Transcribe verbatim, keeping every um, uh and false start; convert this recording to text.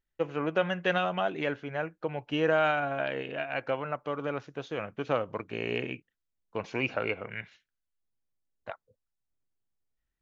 absolutamente nada mal y al final, como quiera, eh, a- acabó en la peor de las situaciones, tú sabes, porque con su hija, viejo. mm, ta-